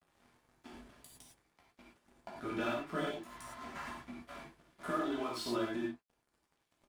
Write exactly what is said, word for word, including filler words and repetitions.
Go down to print. Currently what's selected